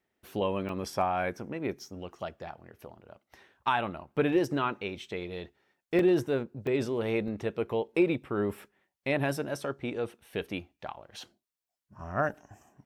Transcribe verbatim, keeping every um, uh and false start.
flowing on the sides. Maybe it looks like that when you're filling it up. I don't know, but it is not age dated. It is the Basil Hayden typical eighty proof and has an S R P of fifty dollars. All right,